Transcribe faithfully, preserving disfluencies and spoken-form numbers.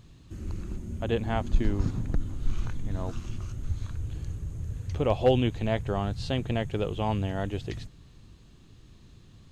I didn't have to, you know, put a whole new connector on it. It's the same connector that was on there. I just ex